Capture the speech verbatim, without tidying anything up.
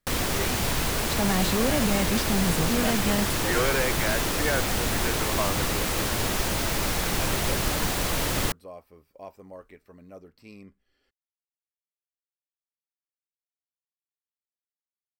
Tamás, jó reggelt, Isten hozott. Jó reggelt. Jó reggelt. Sziasztok, üdvözlöm a hallgatókat. Off of off the market from another team.